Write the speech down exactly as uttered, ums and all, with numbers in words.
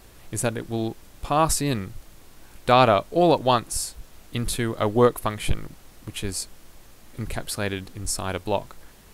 is that it will pass in data all at once into a work function, which is encapsulated inside a block.